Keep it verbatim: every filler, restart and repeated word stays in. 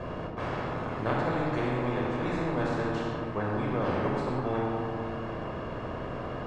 Natalie gave me a pleasing message when we were in Luxembourg.